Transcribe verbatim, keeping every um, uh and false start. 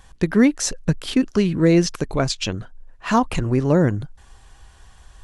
The Greeks acutely raised the question, how can we learn?